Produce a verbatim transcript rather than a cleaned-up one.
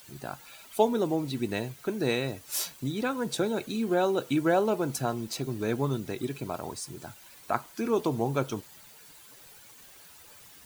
입니다. 포뮬러 모음집이네. 근데 니랑은 전혀 irrele- irrelevant한 책은 왜 보는데? 이렇게 말하고 있습니다. 딱 들어도 뭔가 좀